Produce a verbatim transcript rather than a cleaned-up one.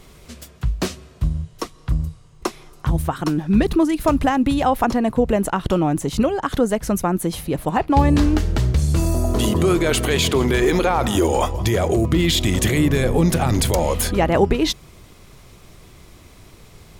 Aufwachen mit Musik von Plan B auf Antenne Koblenz achtundneunzig null, acht Uhr sechsundzwanzig, vier vor halb neun. Die Bürgersprechstunde im Radio. Der O B steht Rede und Antwort. Ja, der O B steht